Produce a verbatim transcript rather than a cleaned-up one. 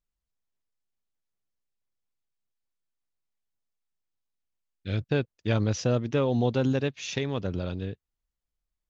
Evet evet. Ya mesela bir de o modeller hep şey modeller hani